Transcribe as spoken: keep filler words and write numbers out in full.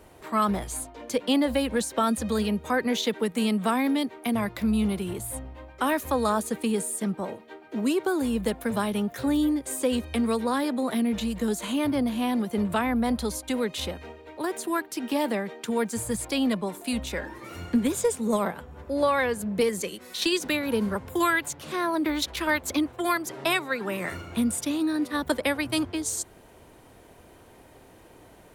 Promise to innovate responsibly in partnership with the environment and our communities. Our philosophy is simple. We believe that providing clean, safe, and reliable energy goes hand in hand with environmental stewardship. Let's work together towards a sustainable future. This is Laura. Laura's busy. She's buried in reports, calendars, charts, and forms everywhere. And staying on top of everything is